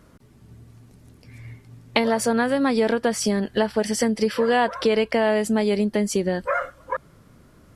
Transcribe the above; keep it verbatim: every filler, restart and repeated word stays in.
En las zonas de mayor rotación, la fuerza centrífuga adquiere cada vez mayor intensidad.